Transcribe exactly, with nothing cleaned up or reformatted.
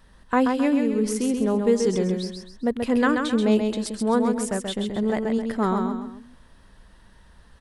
I hear you receive no visitors, but cannot you make just one exception and let me come?